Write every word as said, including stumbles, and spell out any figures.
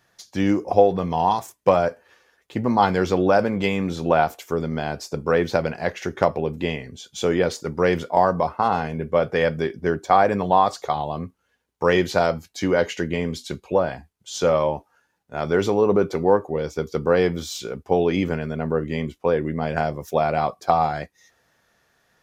do hold them off, but keep in mind there's eleven games left for the Mets. The Braves have an extra couple of games. So yes, the Braves are behind, but they have the, they're tied in the loss column. Braves have two extra games to play. So uh, there's a little bit to work with. If the Braves pull even in the number of games played, we might have a flat out tie.